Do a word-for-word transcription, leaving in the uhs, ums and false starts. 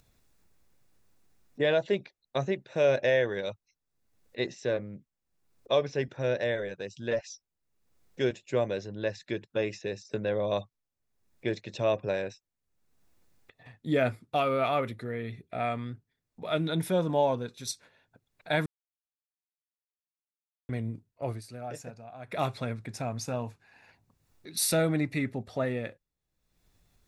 Yeah, and I think I think per area, it's um I would say per area there's less good drummers and less good bassists than there are good guitar players. Yeah, I I would agree. Um, and and furthermore, that just every. I mean, obviously, I said I I play guitar myself. So many people play it